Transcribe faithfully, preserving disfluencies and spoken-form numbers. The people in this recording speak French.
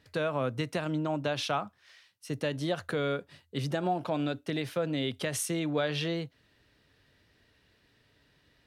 facteur déterminant d'achat. C'est-à-dire que, évidemment, quand notre téléphone est cassé ou âgé,